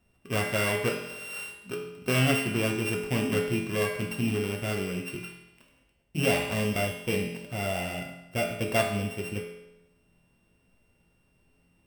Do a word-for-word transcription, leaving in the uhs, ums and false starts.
Raphael, but, but there has to be, there's a point where people are continually evaluated. Yeah, and I think uh, that the government is looking